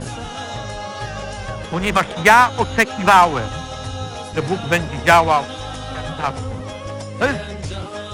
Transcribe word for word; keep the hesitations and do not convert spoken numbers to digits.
Ponieważ ja oczekiwałem, że Bóg będzie działał jak zawsze. To jest